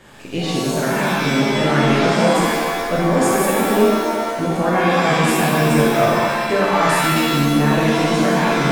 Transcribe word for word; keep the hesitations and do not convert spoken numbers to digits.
issues that are happening in our neighborhoods, but more specifically, in the former neighborhood seven years ago, there are some dramatic things that are happening.